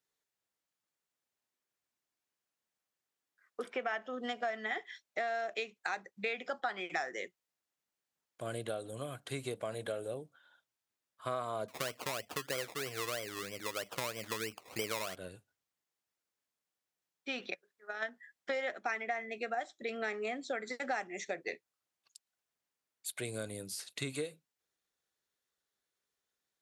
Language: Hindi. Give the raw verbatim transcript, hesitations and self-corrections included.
उसके बाद तूने करना है अ, एक आध डेढ़ कप पानी डाल दे। पानी डाल दो ना, ठीक है पानी डाल रहा हूँ। हाँ, हाँ, अच्छा, अच्छा, अच्छी तरह से हो रहा है ये मतलब अच्छा मतलब एक फ्लेवर आ रहा है। ठीक है, उसके बाद फिर पानी डालने के बाद स्प्रिंग अनियन थोड़े से गार्निश कर दे। स्प्रिंग अनियंस, ठीक है।